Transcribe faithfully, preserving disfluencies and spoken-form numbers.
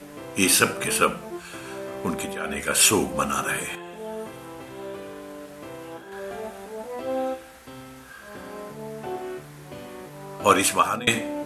ये सब के सब उनके जाने का शोक मना रहे हैं। और इस बहाने